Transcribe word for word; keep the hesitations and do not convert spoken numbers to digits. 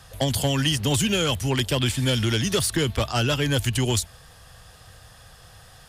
entre en lice dans une heure pour les quarts de finale de la Leaders Cup à l'Arena Futuros.